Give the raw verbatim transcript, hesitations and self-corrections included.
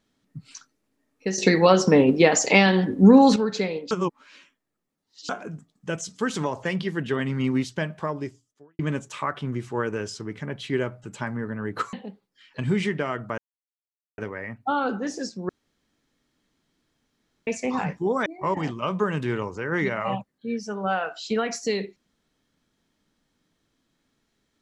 History was made, yes, and rules were changed. So, uh, that's, first of all, thank you for joining me. We spent probably forty minutes talking before this, so we kind of chewed up the time we were going to record. And who's your dog, by the way? Oh, this is I say hi. Oh, boy. Yeah. Oh, we love Bernedoodles. There we yeah, go. She's a love. She likes to